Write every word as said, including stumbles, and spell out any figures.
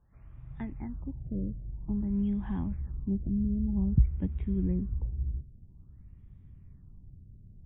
An empty space in the new house with a main walls but too late.